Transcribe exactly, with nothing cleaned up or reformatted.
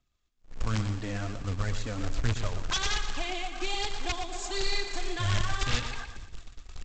bringing down the ratio and the threshold. I can't get no sleep tonight.